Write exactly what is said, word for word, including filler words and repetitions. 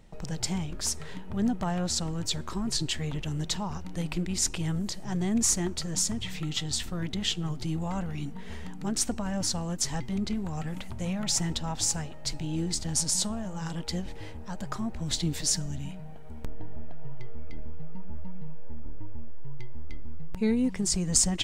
of the tanks. When the biosolids are concentrated on the top, they can be skimmed and then sent to the centrifuges for additional dewatering. Once the biosolids have been dewatered, they are sent off-site to be used as a soil additive at the composting facility. Here you can see the centrifuge